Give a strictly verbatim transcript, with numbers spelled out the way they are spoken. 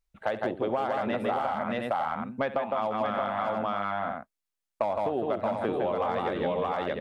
ใครถูกไปว่ากันในศาลในศาลไม่ต้องเอามาเอามาต่อสู้กันทางสื่อออนไลน์อย่างออนไลน์อย่าง